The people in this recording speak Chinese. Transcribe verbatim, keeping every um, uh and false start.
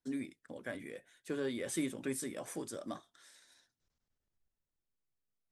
虑，我感觉就是也是一种对自己要负责嘛。